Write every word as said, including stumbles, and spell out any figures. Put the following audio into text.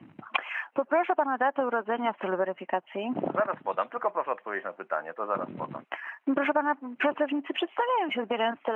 Poproszę pana datę urodzenia w celu weryfikacji. Zaraz podam, tylko proszę odpowiedzieć na pytanie, to zaraz podam. Proszę pana, pracownicy przedstawiają się, zbierając